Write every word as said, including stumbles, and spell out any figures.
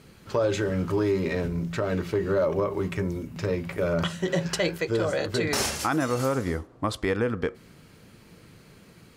pleasure and glee in trying to figure out what we can take. Uh, take Victoria this, too. I never heard of you. Must be a little bit.